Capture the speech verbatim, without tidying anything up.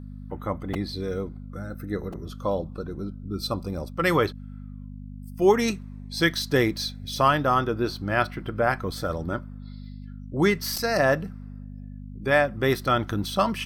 companies. Uh, I forget what it was called, but it was, it was something else. But anyways, forty-six states signed on to this master tobacco settlement, which said that based on consumption,